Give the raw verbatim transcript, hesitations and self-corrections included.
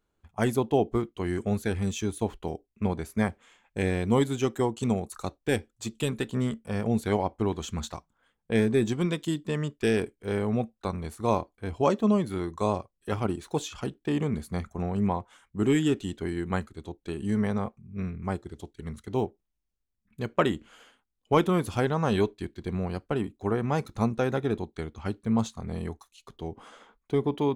アイゾトープという音声編集ソフトのですね、えー、ノイズ除去機能を使って実験的に、えー、音声をアップロードしました。えー、で、自分で聞いてみて、えー、思ったんですが、えーホワイトノイズがやはり少し入っているんですね。この今、ブルーイエティというマイクで撮って、有名な、うん、マイクで撮っているんですけど、やっぱりホワイトノイズ入らないよって言ってても、やっぱりこれマイク単体だけで撮ってると入ってましたね。よく聞くと。ということ